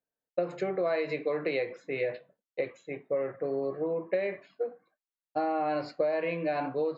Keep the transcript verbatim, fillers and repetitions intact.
Substitute y is equal to x here. X equal to root x. Uh, squaring on both